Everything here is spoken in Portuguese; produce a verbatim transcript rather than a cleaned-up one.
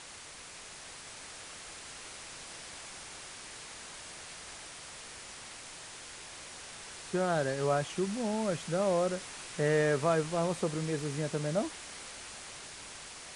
Cara, eu acho bom, acho da hora. É, vai, vai uma sobremesazinha também, não?